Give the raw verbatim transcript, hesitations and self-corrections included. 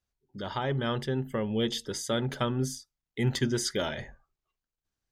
The high mountain from which the sun comes into the sky.